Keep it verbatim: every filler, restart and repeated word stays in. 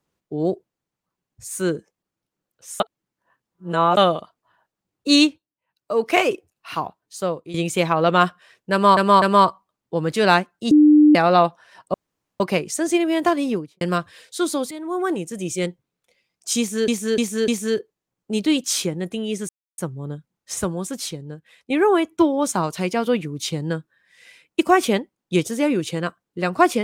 五、四、三、二、一 ，OK， 好 ，So 已经写好了吗？那么，那么，那么我们就来一起聊咯。OK， 身心那边到底有钱吗？所以首先问问你自己先，其实，其实，其实，其实，你对钱的定义是什么呢？什么是钱呢？你认为多少才叫做有钱呢？一块钱也就是要有钱啊，两块钱